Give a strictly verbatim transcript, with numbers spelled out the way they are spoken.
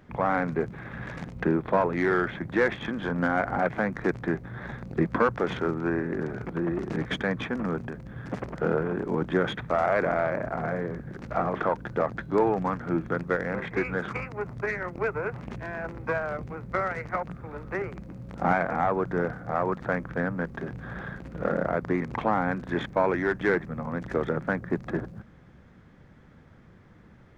inclined to, to follow your suggestions, and I, I think that the, the purpose of the the extension would uh, would justify it. I, I I'll talk to Doctor Goldman, who's been very interested he, in this. He was there with us and uh, was very helpful indeed. I, I would uh, I would think then that uh, uh, I'd be inclined to just follow your judgment on it, because I think that. Uh,